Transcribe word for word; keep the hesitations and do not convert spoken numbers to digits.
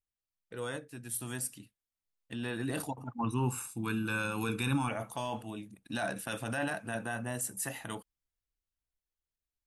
روايات ديستوفيسكي، ال- الإخوة كارامازوف وال- والجريمة والعقاب وال... لا ف- فده لا ده ده ده سحر.